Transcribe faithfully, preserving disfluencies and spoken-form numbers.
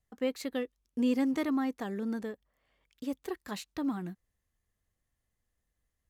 അപേക്ഷകൾ നിരന്തരമായി തള്ളുന്നത് എത്ര കഷ്ടമാണ്.